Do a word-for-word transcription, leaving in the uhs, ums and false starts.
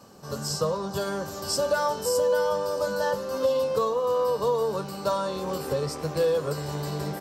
But soldier, sit down, sit down, but let me go, and I will face the daring